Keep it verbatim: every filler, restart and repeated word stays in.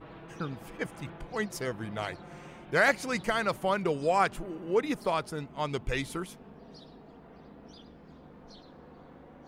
fifty points every night. They're actually kind of fun to watch. What are your thoughts on, on the Pacers?